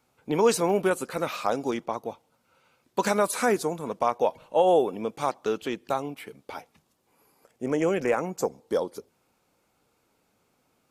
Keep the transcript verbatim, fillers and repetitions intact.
你们为什么目标只看到韩国瑜八卦，不看到蔡总统的八卦？哦，你们怕得罪当权派，你们永远两种标准。